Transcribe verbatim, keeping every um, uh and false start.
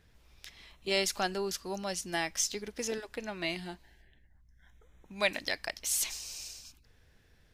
Y es cuando busco como snacks. Yo creo que eso es lo que no me deja. Bueno, ya cállese.